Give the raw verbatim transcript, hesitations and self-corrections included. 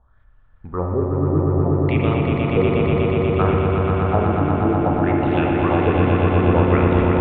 Brahmaputra